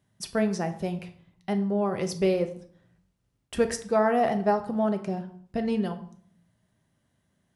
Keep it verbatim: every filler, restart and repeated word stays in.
Springs, I think, and more is bathed, twixt Garda and Valcamonica, Pennino.